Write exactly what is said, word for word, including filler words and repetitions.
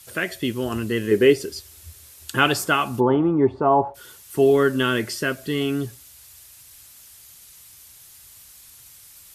affects people on a day-to-day basis. How to stop blaming yourself for not accepting